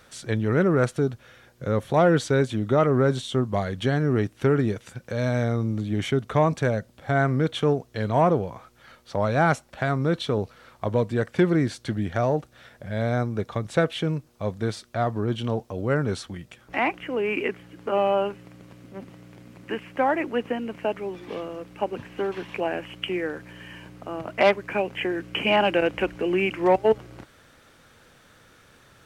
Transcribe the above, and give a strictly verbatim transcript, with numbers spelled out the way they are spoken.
and you're interested, the uh, flyer says you got to register by January thirtieth, and you should contact Pam Mitchell in Ottawa. So I asked Pam Mitchell about the activities to be held and the conception of this Aboriginal Awareness Week. Actually, it's uh, this started within the Federal uh, Public Service last year. Uh, Agriculture Canada took the lead role